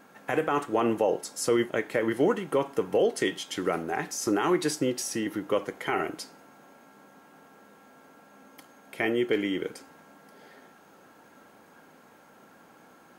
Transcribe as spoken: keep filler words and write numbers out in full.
at about one volt. So we've, okay, we've already got the voltage to run that, so now we just need to see if we've got the current. Can you believe it?